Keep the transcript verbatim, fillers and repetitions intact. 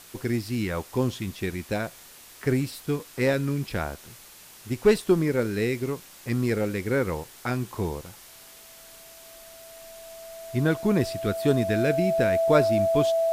ipocrisia o con sincerità, Cristo è annunciato. Di questo mi rallegro e mi rallegrerò ancora. In alcune situazioni della vita è quasi impossibile